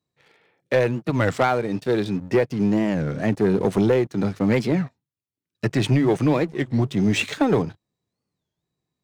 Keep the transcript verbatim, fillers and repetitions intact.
En toen mijn vader in twintig dertien uh, eind overleed, toen dacht ik van, weet je, het is nu of nooit, ik moet die muziek gaan doen.